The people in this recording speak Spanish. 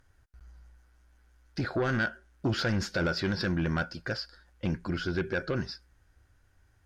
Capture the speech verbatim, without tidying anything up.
Tijuana usa instalaciones emblemáticas en cruces de peatones.